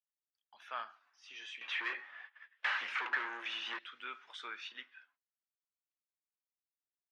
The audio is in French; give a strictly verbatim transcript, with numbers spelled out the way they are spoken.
Enfin, si je suis tué, il faut que vous viviez tous deux pour sauver Philippe.